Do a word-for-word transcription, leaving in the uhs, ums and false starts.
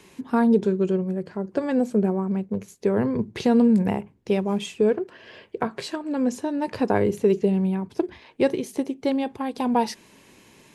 Hangi duygu durumuyla kalktım ve nasıl devam etmek istiyorum? Planım ne diye başlıyorum. Akşam da mesela ne kadar istediklerimi yaptım ya da istediklerimi yaparken başka